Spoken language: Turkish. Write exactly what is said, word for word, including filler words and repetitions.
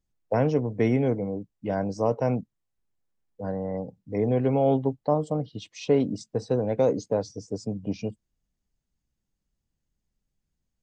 Bence bu beyin ölümü. Yani zaten yani beyin ölümü olduktan sonra hiçbir şey istese de ne kadar isterse istesin düşünsün.